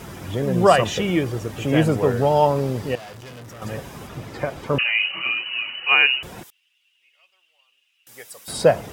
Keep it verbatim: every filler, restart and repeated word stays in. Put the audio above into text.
Jinin's right, something. She uses a She uses word. the wrong... Yeah, Jinin's on it. Term- gets upset.